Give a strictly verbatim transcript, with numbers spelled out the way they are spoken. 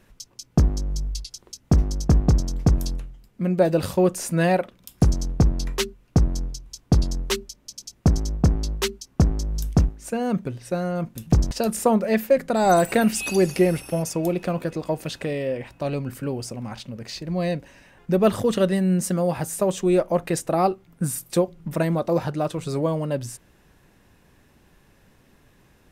من بعد الخوت سنير سامبل سامبل. هاد الساوند افكت راه كان في سكويد جيم جوبونس، هو اللي كانوا كيطلقوا فاش كيحطوا لهم الفلوس ولا ما عرفتش شنو داكشي. المهم دابا الخوت غادي نسمعوا واحد الصوت شويه اوركسترال زدتو فريمون، عطا واحد لاطوش زوينه بزاف.